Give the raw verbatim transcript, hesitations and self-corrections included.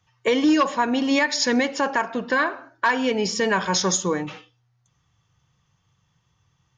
Elio familiak semetzat hartuta, haien izena jaso zuen.